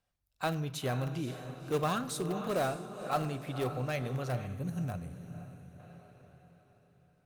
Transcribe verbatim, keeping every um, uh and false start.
आं मिथियामोन दि गोबां सुबुंफोरा आंनि भिडिअ'खौ नायनो मोजां मोनगोन होननानै।